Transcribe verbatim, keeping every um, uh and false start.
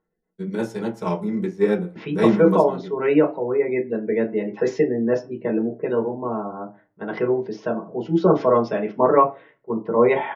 الناس هناك صعبين بزيادة، في دايمًا تفرقة باسمع كده. عنصرية قوية جدًا بجد، يعني تحس إن الناس بيكلموك كده وهُم مناخيرهم في السما، خصوصًا فرنسا، يعني في مرة كنت رايح